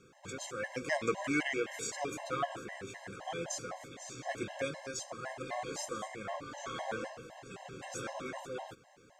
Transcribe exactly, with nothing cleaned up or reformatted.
just like, again, the beauty of photography and all that stuff is you can bend this, but this stuff, you know, it's like beautiful.